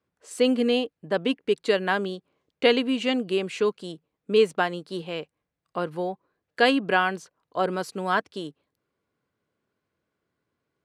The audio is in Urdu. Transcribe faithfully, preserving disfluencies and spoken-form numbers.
سنگھ نے دی بگ پکچر نامی ٹیلی ویژن گیم شو کی میزبانی کی ہے اور وہ کئی برانڈز اور مصنوعات کی